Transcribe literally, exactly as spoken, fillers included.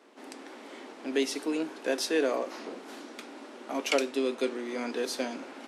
And basically, that's it. I'll, I'll try to do a good review on this, and